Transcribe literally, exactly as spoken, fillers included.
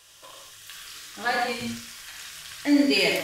غادي ندير